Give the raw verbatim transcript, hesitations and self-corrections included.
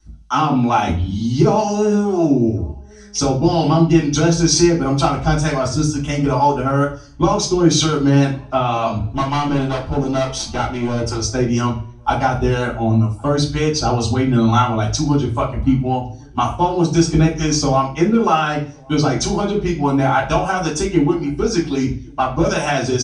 I'm like, yo. So boom, I'm getting dressed and shit, but I'm trying to contact my sister, can't get a hold of her. Long story short, man, um, my mom ended up pulling up. She got me uh, to the stadium. I got there on the first pitch. I was waiting in the line with like two hundred fucking people. My phone was disconnected, so I'm in the line. There's like two hundred people in there. I don't have the ticket with me physically. My brother has it.